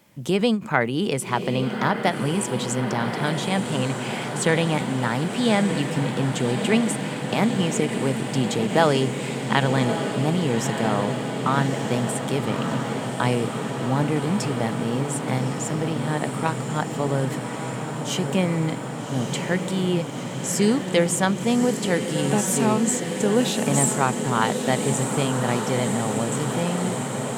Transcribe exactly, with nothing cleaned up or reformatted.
Giving Party is happening at Bentley's, which is in downtown Champaign. Starting at nine p.m., you can enjoy drinks and music with D J Belly. Adeline, many years ago on Thanksgiving, I wandered into Bentley's and somebody had a crock pot full of chicken, no, turkey soup. There's something with turkey that soup sounds delicious in a crock pot that is a thing that I didn't know was a thing.